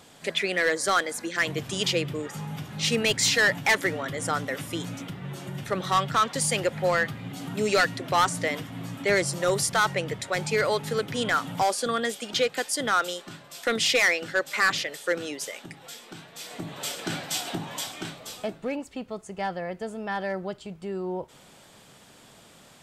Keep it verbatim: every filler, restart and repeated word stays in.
Katrina Razon is behind the D J booth. She makes sure everyone is on their feet. From Hong Kong to Singapore, New York to Boston, there is no stopping the twenty-year-old Filipina, also known as D J Katsunami, from sharing her passion for music. It brings people together. It doesn't matter what you do.